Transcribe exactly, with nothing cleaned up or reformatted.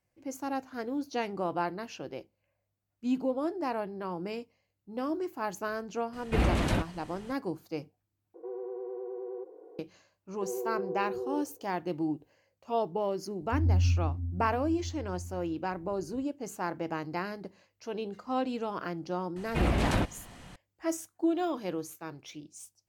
پسرت هنوز جنگاور نشده. بیگمان در آن نامه نام فرزند را هم به جهان پهلوان نگفته. رستم درخواست کرده بود تا بازوبندش را برای شناسایی بر بازوی پسر ببندند، چون این کاری را انجام نداده است. پس گناه رستم چیست؟